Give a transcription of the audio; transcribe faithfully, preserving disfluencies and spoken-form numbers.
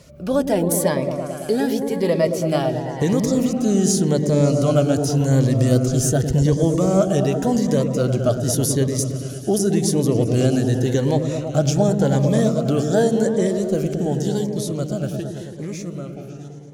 Bretagne cinq, l'invité de la matinale. Et notre invitée ce matin dans la matinale est Béatrice Arquigny-Robin. Elle est candidate du Parti Socialiste aux élections européennes. Elle est également adjointe à la maire de Rennes et elle est avec nous en direct ce matin. Elle a fait le chemin.